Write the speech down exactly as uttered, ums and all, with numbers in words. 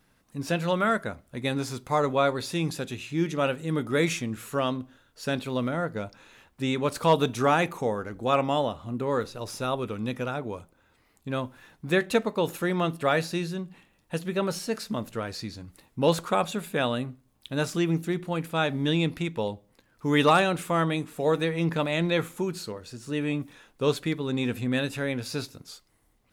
in Central America. Again, this is part of why we're seeing such a huge amount of immigration from Central America. The what's called the dry corridor, Guatemala, Honduras, El Salvador, Nicaragua. You know, their typical three-month dry season has become a six-month dry season. Most crops are failing, and that's leaving three point five million people who rely on farming for their income and their food source. It's leaving those people in need of humanitarian assistance.